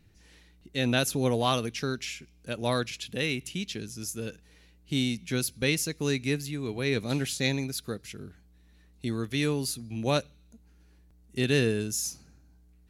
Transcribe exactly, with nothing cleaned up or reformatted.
And that's what a lot of the church at large today teaches, is that he just basically gives you a way of understanding the Scripture. He reveals what it is,